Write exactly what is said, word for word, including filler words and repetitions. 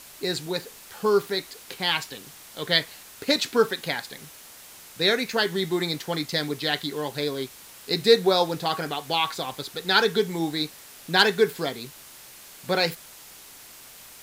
is with perfect casting, okay? Pitch perfect casting. They already tried rebooting in twenty ten with Jackie Earle Haley. It did well when talking about box office, but not a good movie, not a good Freddy. But I